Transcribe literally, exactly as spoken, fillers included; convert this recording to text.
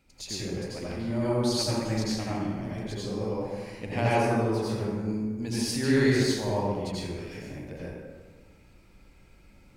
to it. It's like you know something's coming, right? There's a little, it has a little sort of mysterious quality to it.